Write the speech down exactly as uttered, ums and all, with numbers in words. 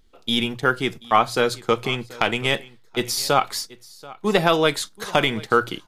eating turkey, the process, cooking, cutting it, it sucks. Who the hell likes cutting turkey?